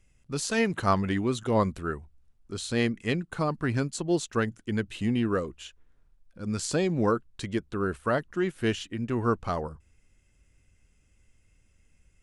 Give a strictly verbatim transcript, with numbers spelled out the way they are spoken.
The same comedy was gone through, the same incomprehensible strength in a puny roach, and the same work to get the refractory fish into her power.